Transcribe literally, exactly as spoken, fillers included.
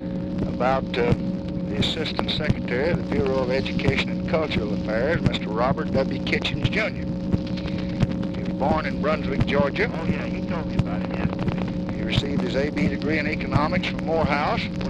about uh, the Assistant Secretary of the Bureau of Education and Cultural Affairs, Mister Robert W. Kitchens, Junior He was born in Brunswick, Georgia. Oh, yeah, he told me about it yesterday. He received his A B degree in economics from Morehouse.